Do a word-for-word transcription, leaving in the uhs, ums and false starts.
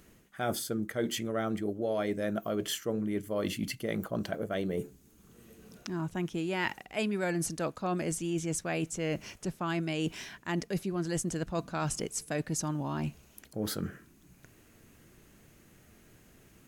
have some coaching around your why, then I would strongly advise you to get in contact with Amy. Oh, thank you. Yeah, amy rowlandson dot com is the easiest way to, to find me. And if you want to listen to the podcast, it's Focus on Why. Awesome.